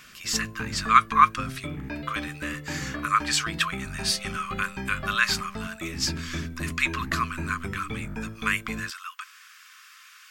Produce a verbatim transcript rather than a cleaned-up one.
he said that. He said, I, I put a few quid in there, and I'm just retweeting this, you know, and uh, the lesson I've learned is that if people are coming and having a go at me, that maybe there's a little